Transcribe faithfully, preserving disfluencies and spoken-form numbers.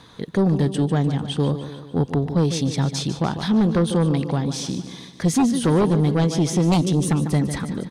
跟我们的主管讲说，我不会行销企划，他们都说没关系。可是所谓的没关系，是你已经上战场了，